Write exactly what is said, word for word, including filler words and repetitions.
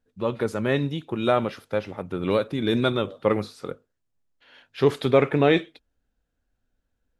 ضجة زمان دي كلها ما شفتهاش لحد دلوقتي، لان انا بتفرج مسلسلات. شفت دارك نايت.